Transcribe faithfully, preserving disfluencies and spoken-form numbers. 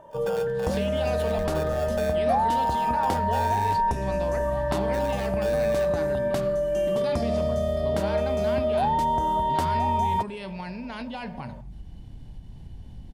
செய்தியாளர் சொல்லப்பட்டது. ஏதோ கிளிநொச்சி என்றால் அவர்கள் வேறு பிரதேசத்தில் வந்தவர்கள், அவர்கள் யாழ்ப்பாணத்தில் அணிகிறார்கள். இப்படிதான் பேசப்படும். உதாரணம், நான் யார்? நான் என்னுடைய மண், நான் யாழ்ப்பாணம்.